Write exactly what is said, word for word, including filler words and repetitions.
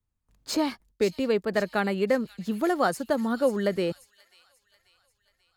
ச்சே, பெட்டி வைப்பதற்கான இடம் இவ்வளவு அசுத்தமாக உள்ளதே